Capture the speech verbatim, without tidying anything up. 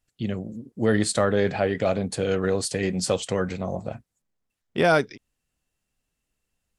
you know, where you started, how you got into real estate and self-storage and all of that. Yeah.